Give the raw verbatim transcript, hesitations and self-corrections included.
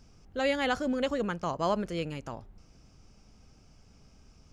เรายังไงแล้วคือมึงได้คุยกับมันต่อป่ะว่ามันจะยังไงต่อ